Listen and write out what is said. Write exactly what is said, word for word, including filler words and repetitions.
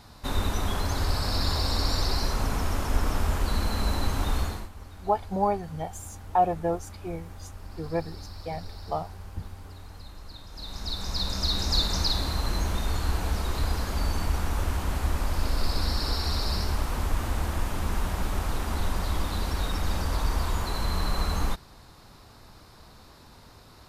What more than this? Out of those tears, the rivers began to flow.